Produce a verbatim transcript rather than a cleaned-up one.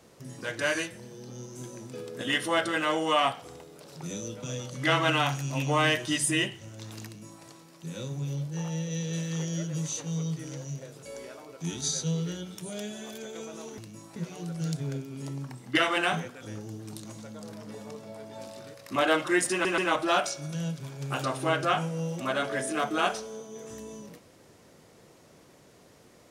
Daktari aliyefuatwa na huwa Gavana Ongwae Kisii. Governor Madam Christina Platt atafuata. Madam Christina Platt.